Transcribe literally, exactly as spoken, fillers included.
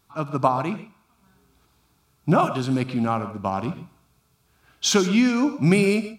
of the body? No, it doesn't make you not of the body. So you, me,